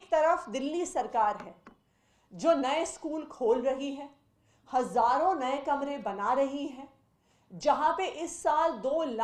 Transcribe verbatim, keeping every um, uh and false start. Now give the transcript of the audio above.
तरफ दिल्ली सरकार है जो नए स्कूल खोल रही है, हजारों नए कमरे बना रही है, जहां पे इस साल दो लाख